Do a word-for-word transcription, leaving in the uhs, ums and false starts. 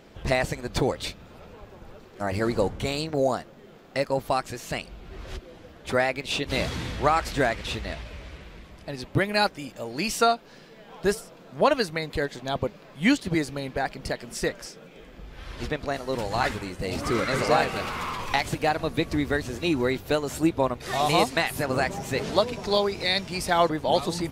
passing the torch. All right, here we go. Game one. Echo Fox is Saint. Dragon Chanel. Rocks Dragon Chanel. And he's bringing out the Elisa. This one of his main characters now, but used to be his main back in Tekken six. He's been playing a little Elijah these days, too. And there's exactly. Elijah actually got him a victory versus Knee where he fell asleep on him uh-huh. in his match. That was actually sick. Lucky Chloe and Geese Howard, we've also seen